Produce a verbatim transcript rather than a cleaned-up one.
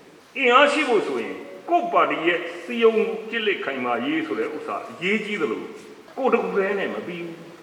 အင်အားရှိဖို့ဆိုရင်ကိုယ့်ပါတီရဲ့စီယုံကြစ်လက်ခိုင်မာရေးဆိုတဲ့ဥစ္စာအရေးကြီးသလိုကိုယ်တကူတည်းနဲ့မပြီးဘူး